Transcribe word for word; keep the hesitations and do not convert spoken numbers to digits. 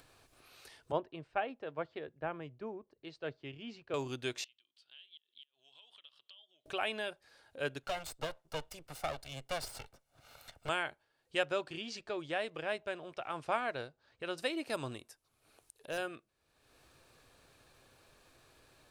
Want in feite wat je daarmee doet, is dat je risicoreductie doet. Hè? Je, je, hoe hoger dat getal, hoe kleiner uh, de kans dat dat type fout in je test zit. Maar ja, welk risico jij bereid bent om te aanvaarden, ja, dat weet ik helemaal niet. Um,